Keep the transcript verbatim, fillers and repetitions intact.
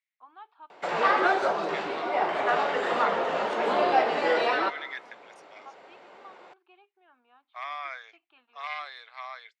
Hayır, hayır,